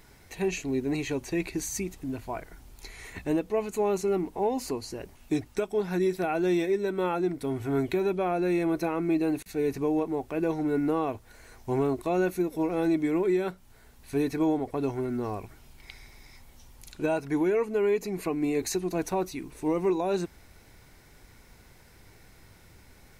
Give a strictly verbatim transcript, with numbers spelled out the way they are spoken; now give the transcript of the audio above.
intentionally, then he shall take his seat in the fire. And the Prophet ﷺ also said, اتقوا الحديث علي إلا ما علمتم فمن كذب علي متعمدا فيتبوأ مقعده من النار ومن قال في القرآن برؤية فيتبوأ مقعده من النار. That beware of narrating from me except what I taught you, for whoever lies